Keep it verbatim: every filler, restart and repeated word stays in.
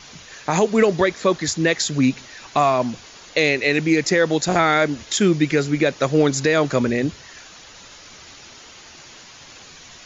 I hope we don't break focus next week. Um, and, and it'd be a terrible time, too, because we got the Horns Down coming in.